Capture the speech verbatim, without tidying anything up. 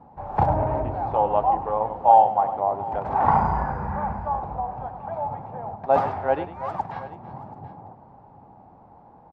He's so lucky, bro. Oh my god, this guy's lucky. Legend, ready? Ready?